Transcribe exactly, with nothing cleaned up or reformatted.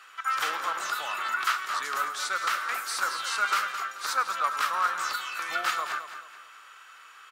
Four double five zero seven eight seven seven seven double nine four double.